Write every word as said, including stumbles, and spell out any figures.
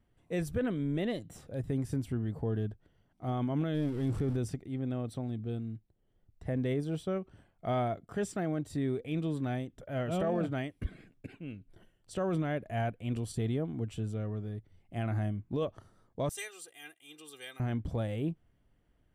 It's been a minute, I think, since we recorded. Um, I'm going to include this, even though it's only been ten days or so. Uh, Chris and I went to Angels Night, uh, oh, Star yeah. Wars Night, Star Wars Night at Angel Stadium, which is uh, where the Anaheim, Los Angeles An- Angels of Anaheim play.